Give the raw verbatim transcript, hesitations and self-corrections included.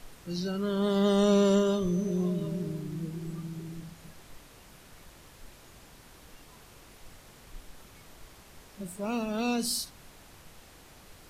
نفس